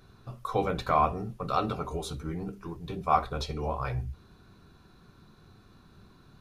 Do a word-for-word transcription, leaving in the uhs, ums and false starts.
Covent Garden und andere große Bühnen luden den Wagner-Tenor ein.